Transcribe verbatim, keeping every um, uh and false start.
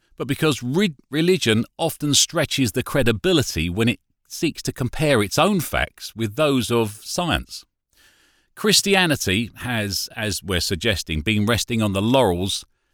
but because re- religion often stretches the credibility when it seeks to compare its own facts with those of science. Christianity has, as we're suggesting, been resting on the laurels